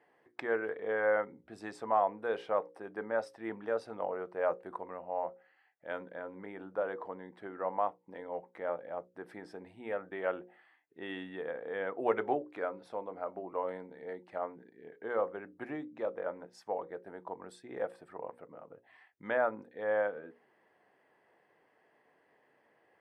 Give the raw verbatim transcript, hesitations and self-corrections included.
Eh, precis som Anders, att det mest rimliga scenariot är att vi kommer att ha en, en mildare konjunkturavmattning och att, att det finns en hel del i eh, orderboken som de här bolagen eh, kan eh, överbrygga den svagheten vi kommer att se efterfrågan framöver. Men eh,